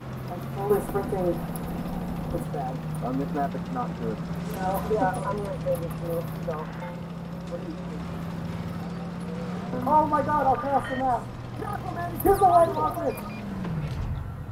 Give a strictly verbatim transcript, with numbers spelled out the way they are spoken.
I'm totally sprinting. It's bad. On this map, it's not good. No, yeah, I'm gonna say this too. So, what do you think? Oh my god, I'll pass the map. Here's the light walker.